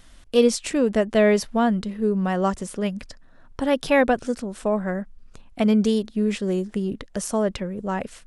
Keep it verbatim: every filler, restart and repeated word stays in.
It is true that there is one to whom my lot is linked, but I care but little for her, and indeed usually lead a solitary life.